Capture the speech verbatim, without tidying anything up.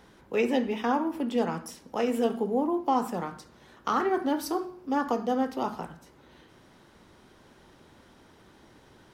وإذا البحار فجرت وإذا القبور بعثرت. علمت نفس ما قدمت وأخرت.